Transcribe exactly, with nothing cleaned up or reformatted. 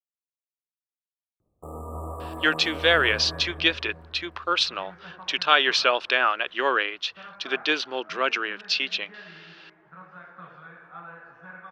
You're too various, too gifted, too personal to tie yourself down at your age to the dismal drudgery of teaching.